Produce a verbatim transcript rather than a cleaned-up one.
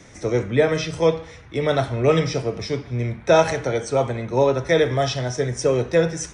מסתובב בלי המשיכות. אם אנחנו לא נמשוך ופשוט נמתח את הרצועה ונגרור את הכלב, מה שנעשה ניצור יותר תסכול.